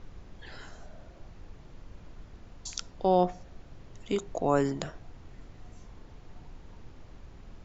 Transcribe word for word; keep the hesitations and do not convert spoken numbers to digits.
о прикольно